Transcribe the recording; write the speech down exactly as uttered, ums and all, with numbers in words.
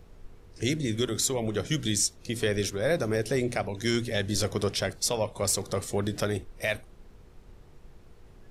A hibrid görög szó amúgy a hybris kifejezésből ered, amelyet leginkább a gőg, elbizakodottság szavakkal szoktak fordítani.